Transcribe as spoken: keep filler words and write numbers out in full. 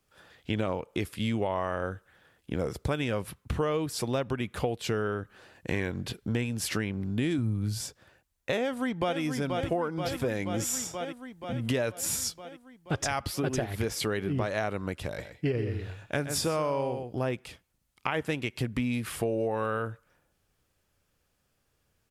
You know, if you are, you know, there's plenty of pro celebrity culture and mainstream news. Everybody's everybody, important everybody, things everybody, everybody, gets everybody, absolutely attack. eviscerated yeah. by Adam McKay. Yeah, yeah, yeah. And, and so, so, like, I think it could be for